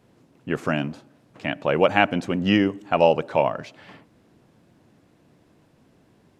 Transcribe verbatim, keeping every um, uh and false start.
your friend can't play? What happens when you have all the cars?